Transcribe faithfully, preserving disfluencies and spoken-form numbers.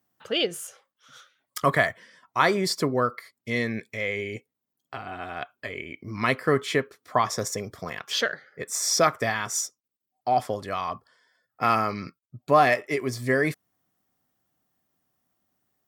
Please. Okay. I used to work in a uh, a microchip processing plant. Sure. It sucked ass. Awful job. Um, but it was very